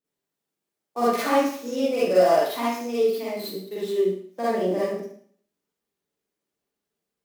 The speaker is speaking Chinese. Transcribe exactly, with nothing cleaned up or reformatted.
哦，川西那个川西那一片是就是森林跟